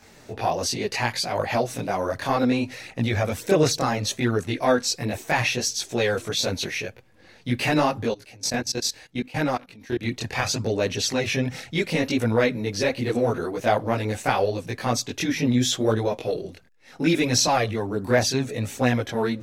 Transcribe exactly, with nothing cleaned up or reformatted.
policy attacks our health and our economy, and you have a Philistine's fear of the arts and a fascist's flair for censorship. You cannot build consensus. You cannot contribute to passable legislation. You can't even write an executive order without running afoul of the Constitution you swore to uphold. Leaving aside your regressive, inflammatory,